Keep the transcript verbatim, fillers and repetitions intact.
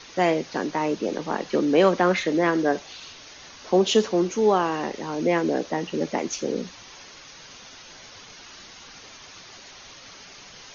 再长大一点的话，就没有当时那样的同吃同住啊，然后那样的单纯的感情了。